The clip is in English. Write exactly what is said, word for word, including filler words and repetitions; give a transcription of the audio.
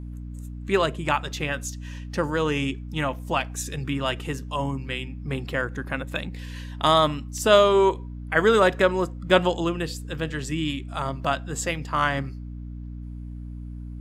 feel like he got the chance to really, you know, flex and be like his own main main character kind of thing. Um, so I really liked Gun- Gunvolt Illuminous Avenger Z, um, but at the same time,